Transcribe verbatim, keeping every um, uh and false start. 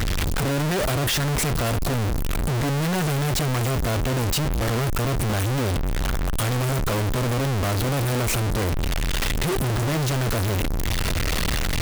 Railway आरक्षणाचे कारकून दिल्लीला जाण्याच्या माझ्या तातडीची पर्वा करत नाहीये आणि मला काउंटरवरून बाजूला घ्यायला सांगतो. हे उद्वेगजनक आहे.